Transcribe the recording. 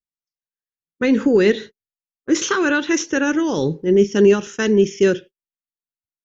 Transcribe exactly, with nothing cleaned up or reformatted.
Mae'n hwyr, oes llawer o rhestr ar ôl neu wnaethon ni orffen neithiwr?